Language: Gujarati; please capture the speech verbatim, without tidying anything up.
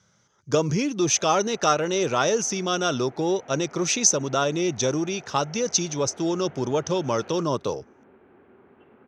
ગંભીર દુષ્કાળને કારણે રાયલસીમાના લોકો અને કૃષિ સમુદાયને જરૂરી ખાદ્ય ચીજવસ્તુઓનો પુરવઠો મળતો નહોતો.